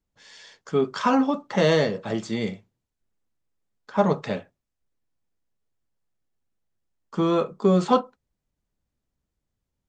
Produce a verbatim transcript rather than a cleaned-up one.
그 칼 호텔 알지? 칼 호텔. 그, 그 서,